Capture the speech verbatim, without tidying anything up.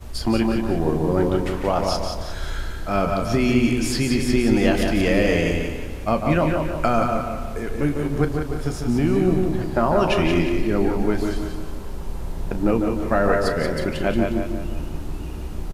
So many people were willing to trust. Uh, the C D C and the F D A, uh, you know, uh, with, with this new technology, you know, with no prior experience, which hadn't